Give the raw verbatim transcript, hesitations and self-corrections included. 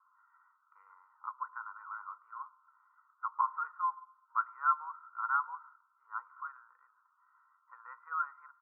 que apuesta en la mejora continua. Nos pasó eso, validamos, ganamos, y ahí fue el, el, el deseo de decir,